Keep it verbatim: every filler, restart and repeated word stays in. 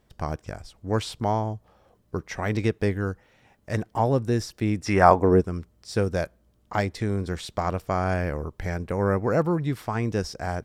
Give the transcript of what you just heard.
podcast. We're small. We're trying to get bigger. And all of this feeds the algorithm so that iTunes or Spotify or Pandora, wherever you find us at,